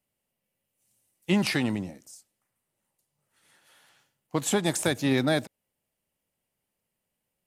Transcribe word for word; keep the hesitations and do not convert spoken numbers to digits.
И ничего не меняется. Вот сегодня, кстати, на это